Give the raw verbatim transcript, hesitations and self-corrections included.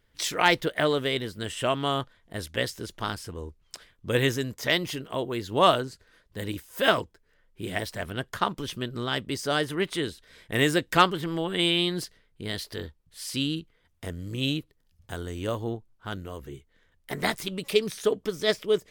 try to elevate his neshama as best as possible. But his intention always was that he felt he has to have an accomplishment in life besides riches. And his accomplishment means he has to see and meet Eliyahu Hanavi. And that he became so possessed with,